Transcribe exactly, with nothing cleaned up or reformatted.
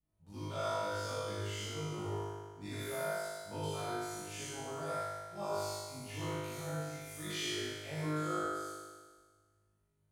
Blue Eyes Salvation, Neophytes, Multis, and Shipboard Plus. Enjoy guaranteed free shipping and returns.